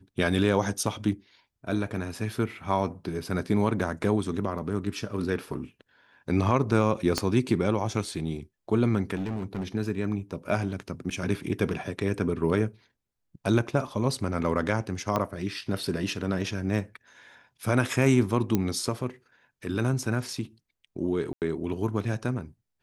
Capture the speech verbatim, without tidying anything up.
يعني ليا واحد صاحبي قال لك انا هسافر هقعد سنتين وارجع اتجوز واجيب عربيه واجيب شقه وزي الفل. النهارده يا صديقي بقاله عشر سنين، كل ما نكلمه انت مش نازل يا ابني؟ طب اهلك؟ طب مش عارف ايه؟ طب الحكايه؟ طب الروايه؟ قال لك لا خلاص، ما انا لو رجعت مش هعرف اعيش نفس العيشه اللي انا عايشها هناك. فانا خايف برضو من السفر، اللي انا انسى نفسي و... و... والغربه ليها تمن.